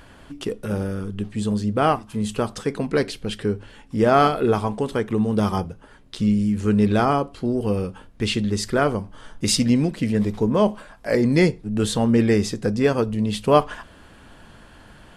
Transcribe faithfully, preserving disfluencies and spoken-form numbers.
euh, depuis Zanzibar. C'est une histoire très complexe parce que il y a la rencontre avec le monde arabe qui venait là pour euh, pêcher de l'esclave. Et Silimou, qui vient des Comores, est né de s'en mêler, c'est-à-dire d'une histoire